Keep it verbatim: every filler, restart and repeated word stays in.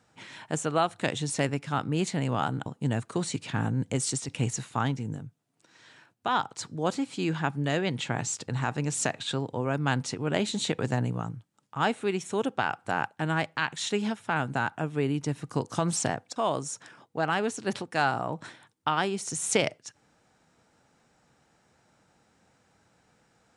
As a love coach, and say they can't meet anyone. You know, of course you can. It's just a case of finding them. But what if you have no interest in having a sexual or romantic relationship with anyone? I've really thought about that, and I actually have found that a really difficult concept, because when I was a little girl, I used to sit